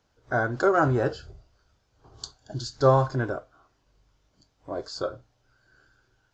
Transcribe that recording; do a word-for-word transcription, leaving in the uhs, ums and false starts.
um, go around the edge and just darken it up, like so.